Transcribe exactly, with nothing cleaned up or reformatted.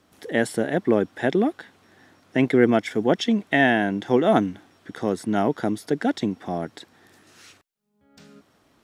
as the Abloy padlock. Thank you very much for watching, and hold on, because now comes the gutting part.